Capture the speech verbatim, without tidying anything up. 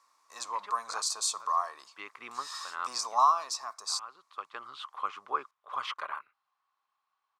is what brings us to sobriety. These lies have to